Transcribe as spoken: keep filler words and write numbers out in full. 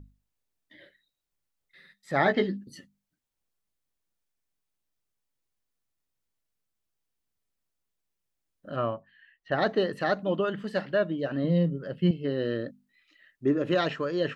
ساعات ال... اه ساعات ساعات موضوع الفسح ده بي يعني ايه بيبقى فيه بيبقى فيه عشوائية